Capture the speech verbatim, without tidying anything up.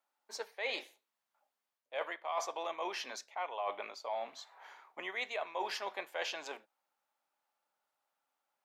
It's a faith. Every possible emotion is cataloged in the Psalms. When you read the emotional confessions of